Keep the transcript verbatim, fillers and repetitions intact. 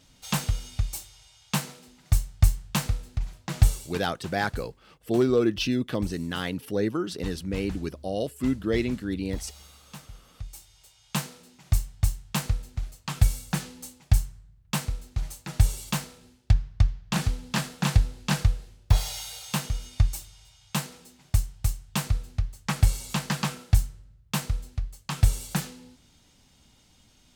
Without tobacco, Fully Loaded Chew comes in nine flavors and is made with all food-grade ingredients.